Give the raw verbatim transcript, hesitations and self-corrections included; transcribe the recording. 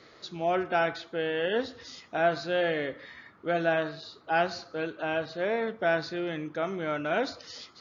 small taxpayers as a well as as well as a passive income earners.